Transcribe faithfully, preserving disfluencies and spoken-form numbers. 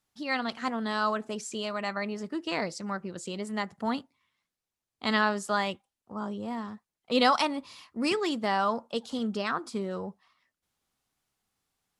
here. And I'm like, I don't know. What if they see it or whatever? And he was like, who cares if more people see it? Isn't that the point? And I was like, well, yeah. You know, and really, though, it came down to